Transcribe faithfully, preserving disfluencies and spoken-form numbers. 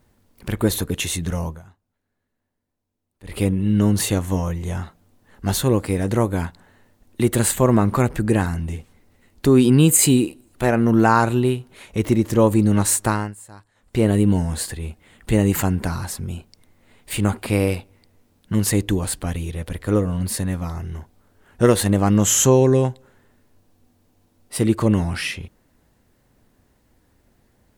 È per questo che ci si droga. Perché non si ha voglia, ma solo che la droga li trasforma ancora più grandi. Tu inizi per annullarli e ti ritrovi in una stanza piena di mostri, piena di fantasmi, fino a che non sei tu a sparire, perché loro non se ne vanno. Loro se ne vanno solo se li conosci.